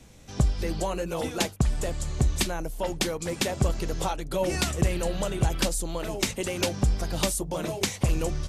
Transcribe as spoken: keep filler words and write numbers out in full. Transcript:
They wanna know like that nine to four girl, make that bucket a pot of gold. It ain't no money like hustle money. It ain't no like a hustle bunny. Ain't no